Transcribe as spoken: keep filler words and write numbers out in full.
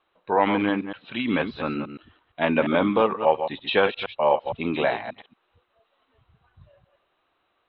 prominent Freemason and a member of the Church of England.